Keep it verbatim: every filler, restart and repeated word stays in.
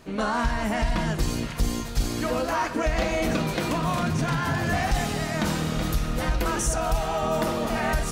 My hands, you're like rain on dry land, and my soul has